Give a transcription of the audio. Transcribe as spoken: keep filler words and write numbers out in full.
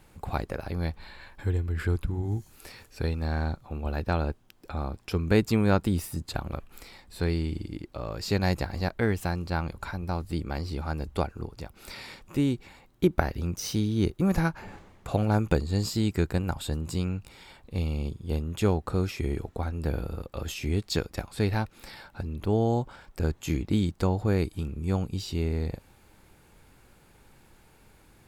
快的啦，因为还有两本书要读，所以呢，我来到了呃，准备进入到第四章了。所以呃，先来讲一下二三章有看到自己蛮喜欢的段落，这样。第一百零七页，因为它彭兰本身是一个跟脑神经诶研究科学有关的呃学者，这样，所以他很多的举例都会引用一些